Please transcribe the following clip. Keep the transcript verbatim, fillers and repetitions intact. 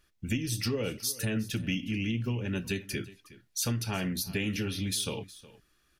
These drugs tend to be illegal and addictive, sometimes dangerously so.